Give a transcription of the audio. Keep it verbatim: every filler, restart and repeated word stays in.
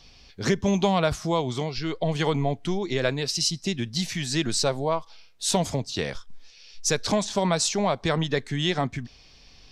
répondant à la fois aux enjeux environnementaux et à la nécessité de diffuser le savoir sans frontières. Cette transformation a permis d'accueillir un public